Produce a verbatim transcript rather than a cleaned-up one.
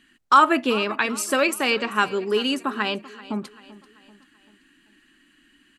of a game. I'm so excited to have the ladies behind Home